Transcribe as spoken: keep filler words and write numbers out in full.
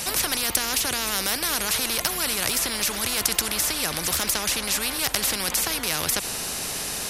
ثمانية عشر عاما عن رحيل أول رئيس للجمهورية التونسية منذ خمسة وعشرين جويلية ألف وتسعمائة وسبعين.